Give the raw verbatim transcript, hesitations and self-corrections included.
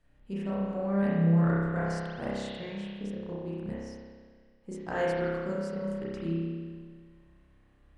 He felt more and more oppressed by a strange physical weakness. His eyes were closing with fatigue.